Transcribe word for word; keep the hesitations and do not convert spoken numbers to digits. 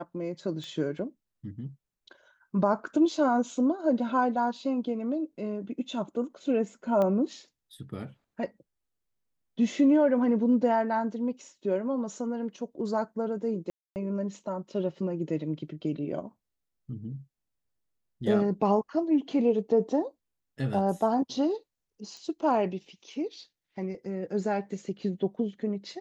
yapmaya çalışıyorum. Hı hı. Baktım şansıma, hani hala Schengen'imin e, bir üç haftalık süresi kalmış. Süper. Ha- Düşünüyorum, hani bunu değerlendirmek istiyorum ama sanırım çok uzaklara değil de Yunanistan tarafına giderim gibi geliyor. Hı hı. Ya E, Balkan ülkeleri dedi. E, evet. Bence süper bir fikir. Hani e, özellikle sekiz dokuz gün için.